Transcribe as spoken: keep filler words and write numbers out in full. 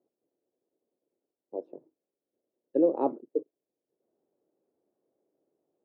अच्छा, चलो आप